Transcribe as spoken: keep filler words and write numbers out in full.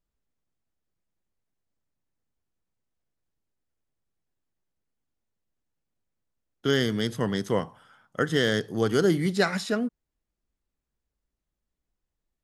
对，没错儿没错儿。而且我觉得瑜伽相